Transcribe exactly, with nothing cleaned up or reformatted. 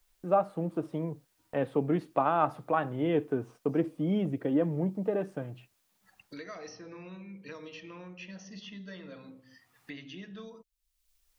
assuntos assim, é, sobre o espaço, planetas, sobre física, e é muito interessante. Legal, esse eu não, realmente não tinha assistido ainda. Perdido